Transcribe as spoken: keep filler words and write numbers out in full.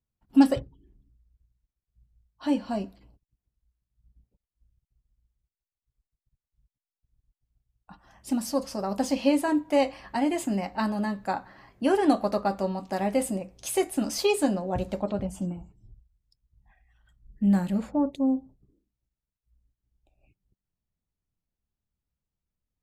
まさはいはい。あ、すいません、そうだそうだ。私、閉山って、あれですね。あの、なんか、夜のことかと思ったら、あれですね。季節の、シーズンの終わりってことですね。なるほど。